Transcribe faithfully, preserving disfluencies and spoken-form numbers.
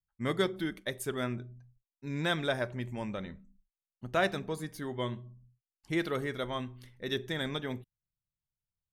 Mögöttük egyszerűen nem lehet mit mondani. A Titan pozícióban hétről hétre van egy-egy tényleg nagyon